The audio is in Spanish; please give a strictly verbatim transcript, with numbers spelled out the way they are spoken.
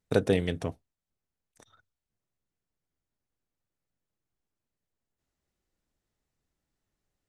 Entretenimiento.